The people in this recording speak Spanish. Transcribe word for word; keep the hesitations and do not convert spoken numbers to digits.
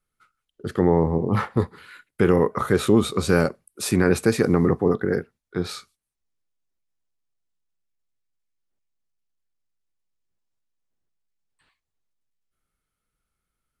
Es como, pero Jesús, o sea, sin anestesia no me lo puedo creer. Es,